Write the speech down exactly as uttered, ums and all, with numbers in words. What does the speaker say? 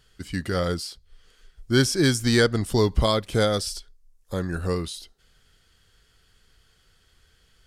with you guys. This is the Ebb and Flow podcast. I'm your host.